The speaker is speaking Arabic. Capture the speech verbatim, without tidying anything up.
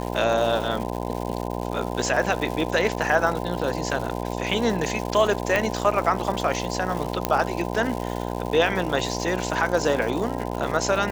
بساعتها بيبدا يفتح عياده عنده اتنين وتلاتين سنه، في حين ان في طالب تاني اتخرج عنده خمسة وعشرين سنه من طب عادي جدا بيعمل ماجستير في حاجه زي العيون مثلا